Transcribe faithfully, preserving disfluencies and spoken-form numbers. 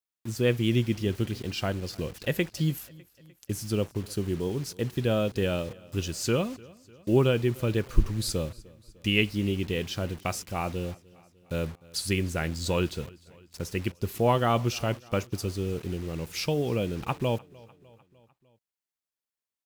sehr wenige, die halt wirklich entscheiden, was läuft. Effektiv ist in so einer Produktion wie bei uns entweder der Regisseur oder in dem Fall der Producer derjenige, der entscheidet, was gerade äh, zu sehen sein sollte. Das heißt, er gibt eine Vorgabe, schreibt beispielsweise in den Run-of-Show oder in den Ablauf